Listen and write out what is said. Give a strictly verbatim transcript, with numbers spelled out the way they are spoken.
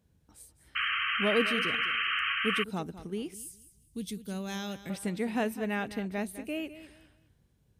What would you do? Would you call the police? Would you go out or send your husband out to investigate?